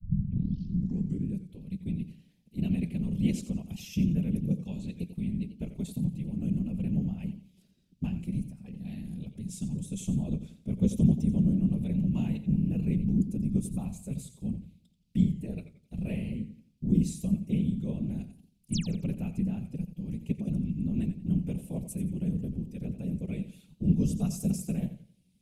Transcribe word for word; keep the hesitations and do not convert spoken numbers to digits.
proprio gli attori, quindi in America non riescono a scindere le due cose e quindi per questo motivo noi non avremo mai, ma anche in Italia eh, la pensano allo stesso modo, per questo motivo noi non avremo mai un reboot di Ghostbusters con Peter, Ray, Winston e Egon interpretati da altri attori, che poi non, non, è, non per forza io vorrei un reboot, in realtà io vorrei un Ghostbusters tre